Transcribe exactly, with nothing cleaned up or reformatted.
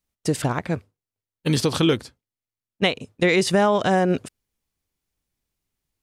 te wraken. En is dat gelukt? Nee, er is wel een